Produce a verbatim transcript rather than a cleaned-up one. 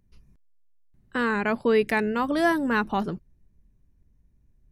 อ่าเราคุยกันนอกเรื่องมาพอสม